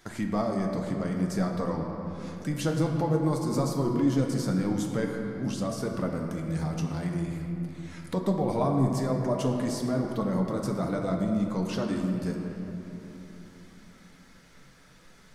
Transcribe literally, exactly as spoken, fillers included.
Chyba je to chyba iniciátorov. Tí však zodpovednosť za svoj blížiaci sa neúspech už zase preventívne hádžu na iných. Toto bol hlavný cieľ tlačovky Smeru, ktorého predseda hľadá vinníkov všade inde.